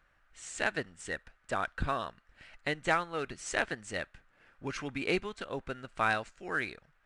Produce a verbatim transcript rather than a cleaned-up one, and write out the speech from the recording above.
seven zip dot com and download seven zip, which will be able to open the file for you.